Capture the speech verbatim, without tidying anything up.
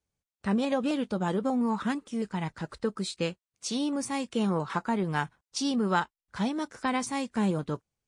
ためロベルト・バルボンを阪急から獲得してチーム再建を図るが、チームは開幕から最下位を独